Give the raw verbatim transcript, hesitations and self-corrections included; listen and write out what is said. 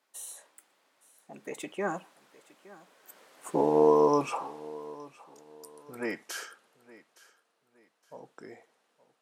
and paste it here. For rate. Okay.